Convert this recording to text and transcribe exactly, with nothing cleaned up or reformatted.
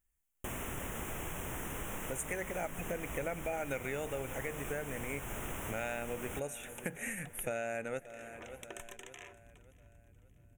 بس كده كده عامة الكلام بقى عن الرياضة والحاجات دي فاهم يعني ايه، ما ما بيخلصش. فانا بت...